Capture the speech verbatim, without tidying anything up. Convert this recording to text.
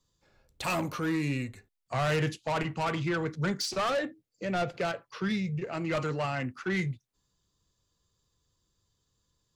Tom Krieg. All right, it's Body Potty here with Rinkside, and I've got Krieg on the other line. Krieg.